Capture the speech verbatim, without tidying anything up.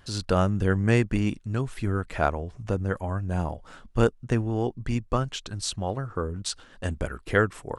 is done, there may be no fewer cattle than there are now, but they will be bunched in smaller herds and better cared for.